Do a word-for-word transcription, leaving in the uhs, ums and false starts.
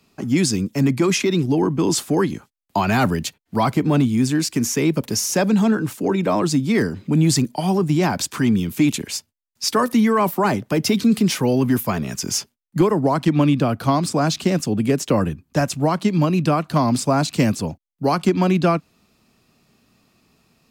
using and negotiating lower bills for you. On average, Rocket Money users can save up to seven hundred forty dollars a year when using all of the app's premium features. Start the year off right by taking control of your finances. Go to rocketmoney.com slash cancel to get started. That's rocketmoney.com slash cancel. rocketmoney dot com